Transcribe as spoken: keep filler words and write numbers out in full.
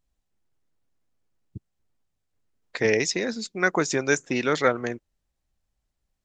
Ok, sí, eso es una cuestión de estilos realmente.